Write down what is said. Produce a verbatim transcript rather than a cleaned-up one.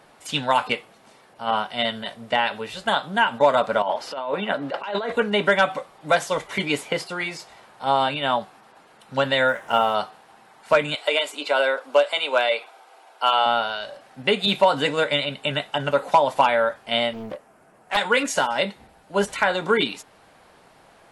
Team Rocket, uh, and that was just not not brought up at all. So, you know, I like when they bring up wrestlers' previous histories, uh, you know, when they're uh, fighting against each other. But anyway, uh, Big E fought Ziggler in, in, in another qualifier, and at ringside was Tyler Breeze.